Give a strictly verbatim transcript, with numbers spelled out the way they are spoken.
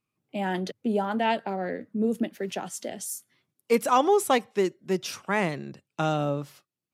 And beyond that, our movement for justice. It's almost like the the trend of